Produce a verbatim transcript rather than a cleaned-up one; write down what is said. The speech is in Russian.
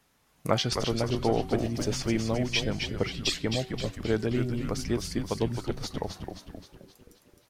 Наша страна готова поделиться своим научным и практическим опытом в преодолении последствий подобных катастроф.